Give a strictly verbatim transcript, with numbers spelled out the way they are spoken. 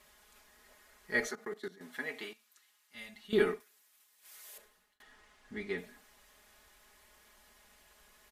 x approaches infinity, and here we get